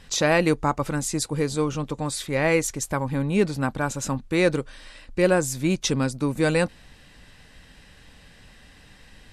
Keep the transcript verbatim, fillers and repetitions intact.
Celli, o Papa Francisco rezou junto com os fiéis que estavam reunidos na Praça São Pedro pelas vítimas do violento